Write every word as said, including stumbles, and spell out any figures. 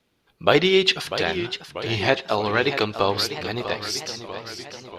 By the age of ten, he had already composed many texts.